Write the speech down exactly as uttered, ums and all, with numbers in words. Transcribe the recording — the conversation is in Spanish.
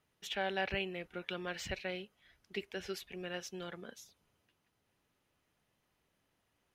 Mostrar a la reina y proclamarse rey, dicta sus primeras normas.